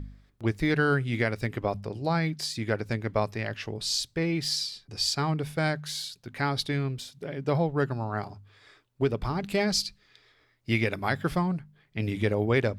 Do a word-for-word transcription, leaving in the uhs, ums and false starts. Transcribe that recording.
With theater, you got to think about the lights, you got to think about the actual space, the sound effects, the costumes, the, the whole rigmarole. With a podcast, you get a microphone and you get a way to